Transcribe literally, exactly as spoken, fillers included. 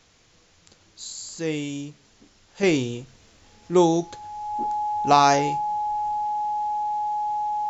See, he, look, lie.